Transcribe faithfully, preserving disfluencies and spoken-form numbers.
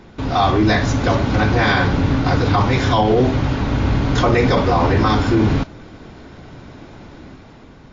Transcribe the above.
รีแลกซ์กับพนักงานอาจจะทำให้เขาคอนเนคกับเราได้มากขึ้น